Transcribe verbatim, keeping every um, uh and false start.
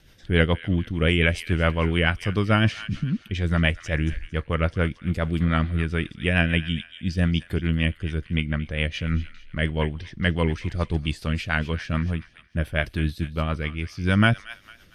főleg a kultúra élesztővel való játszadozás, uh-huh. és ez nem egyszerű. Gyakorlatilag inkább úgy mondanám, hogy ez a jelenlegi üzemi körülmények között még nem teljesen megvalós, megvalósítható biztonságosan, hogy ne fertőzzük be az egész üzemet.